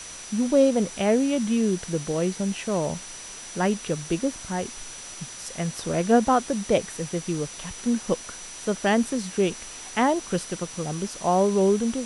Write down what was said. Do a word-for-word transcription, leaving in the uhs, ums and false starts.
You wave an airy adieu to the boys on shore, light your biggest pipe, and swagger about the decks as if you were Captain Hook, Sir Francis Drake, and Christopher Columbus all rolled into